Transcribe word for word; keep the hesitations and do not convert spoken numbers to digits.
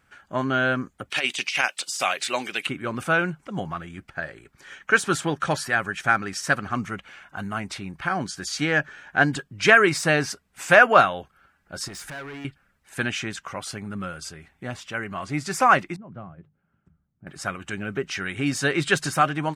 on um, a pay-to-chat site. The longer they keep you on the phone, the more money you pay. Christmas will cost the average family seven hundred nineteen pounds this year, and Jerry says farewell as his ferry finishes crossing the Mersey. Yes, Jerry Miles. He's decided. He's not died. Made it sound like he was doing an obituary. He's, uh, he's just decided he wants